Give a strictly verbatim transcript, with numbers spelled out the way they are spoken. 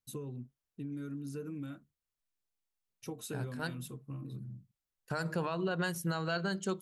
oğlum. Bilmiyorum izledim mi? Çok Ya seviyorum Tony kan, Soprano'yu. kanka valla ben sınavlardan çok